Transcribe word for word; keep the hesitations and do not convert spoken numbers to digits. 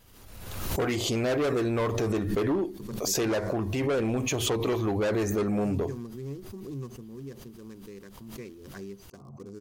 Originaria del norte del Perú, se la cultiva en muchos otros lugares del mundo.